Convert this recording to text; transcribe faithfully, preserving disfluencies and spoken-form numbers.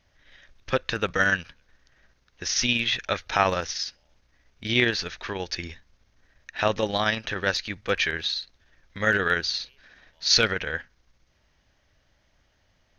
Put to the burn. The siege of Pallas. Years of cruelty. Held the line to rescue butchers, murderers, servitor.